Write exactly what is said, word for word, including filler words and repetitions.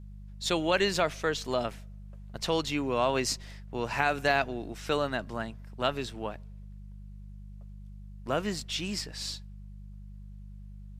So what is our first love? I told you we'll always, we'll have that, we'll, we'll fill in that blank. Love is what? Love is Jesus.